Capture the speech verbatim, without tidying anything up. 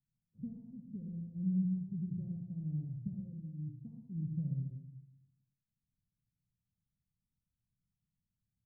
trash it and then have to be brought up on a felony stalking charge.